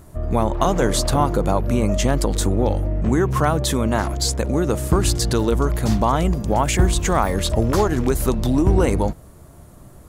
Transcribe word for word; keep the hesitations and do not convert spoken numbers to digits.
While others talk about being gentle to wool, we're proud to announce that we're the first to deliver combined washers, dryers awarded with the Blue Label